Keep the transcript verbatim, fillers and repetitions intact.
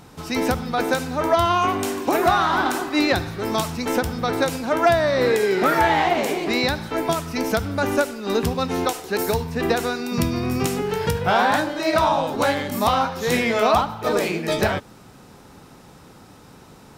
Sing seven by seven, hurrah! Hurrah! The ants went marching seven by seven, hooray! Hooray! The ants went marching seven by seven, the little one stopped to go to Devon. And they all went marching up the lane in Devon.